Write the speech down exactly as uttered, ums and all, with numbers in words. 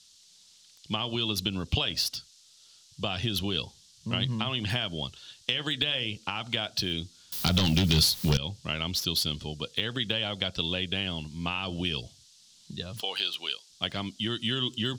My will has been replaced by his will, right? Mm-hmm. I don't even have one. Every day I've got to, I don't do this well, right? I'm still sinful, but every day I've got to lay down my will yeah. for his will. Like I'm, you're, you're, you're